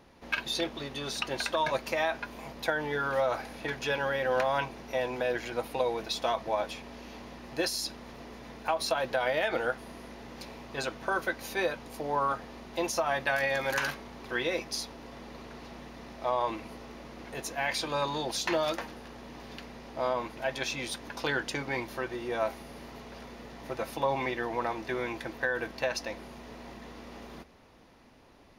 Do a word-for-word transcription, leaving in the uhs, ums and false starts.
You simply just install a cap, turn your, uh, your generator on, and measure the flow with a stopwatch. This outside diameter is a perfect fit for inside diameter three eighths. Um, it's actually a little snug. Um, I just use clear tubing for the uh, for the flow meter when I'm doing comparative testing.